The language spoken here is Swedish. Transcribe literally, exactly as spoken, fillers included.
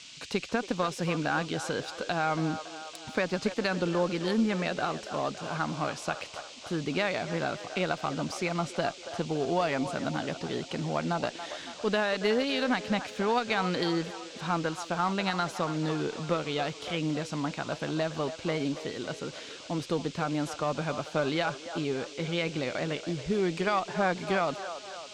tyckte att det var så himla aggressivt. Um, för att jag tyckte det ändå låg i linje med allt vad han har sagt tidigare, i alla fall de senaste två åren sedan den här retoriken hårdnade. Och det, här, det är ju den här knäckfrågan i handelsförhandlingarna som nu börjar kring det som man kallar för level playing field. Alltså om Storbritannien ska behöva följa E U-regler eller i hur gra- hög grad